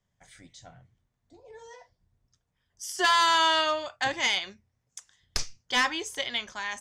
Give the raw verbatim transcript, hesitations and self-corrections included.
our free time. Didn't you know that? So, okay. Gabby's sitting in class